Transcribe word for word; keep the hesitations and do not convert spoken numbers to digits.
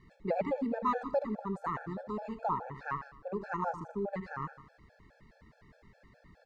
เดี๋ยวถ้าทีแม่บ้านต้องไปทำความสะอาดหน้าตู้ให้ก่อนนะคะลูกค้ารอสักครู่นะคะ